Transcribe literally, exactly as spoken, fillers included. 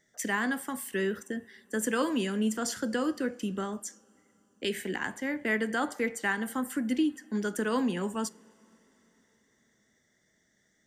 tranen van vreugde dat Romeo niet was gedood door Tybalt. Even later werden dat weer tranen van verdriet, omdat Romeo was